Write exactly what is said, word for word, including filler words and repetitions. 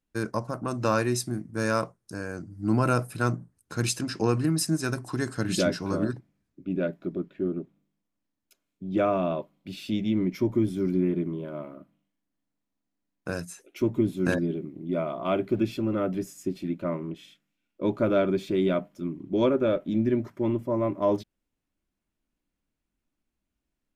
e, apartman daire ismi veya e, numara falan karıştırmış olabilir misiniz ya da kurye Bir karıştırmış dakika. olabilir. Bir dakika bakıyorum. Ya bir şey diyeyim mi? Çok özür dilerim ya. Evet. Çok özür Evet. dilerim. Ya arkadaşımın adresi seçili kalmış. O kadar da şey yaptım. Bu arada indirim kuponu falan alacağım.